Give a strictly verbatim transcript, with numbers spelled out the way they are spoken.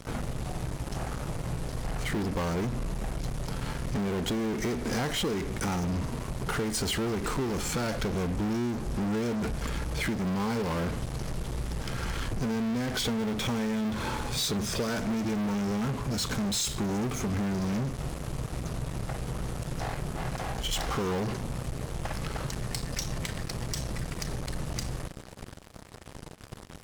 through the body. And it'll do, it actually um, creates this really cool effect of a blue rib through the mylar. And then next I'm going to tie in some flat medium mylar. This comes spooled from Hairline. Just pearl.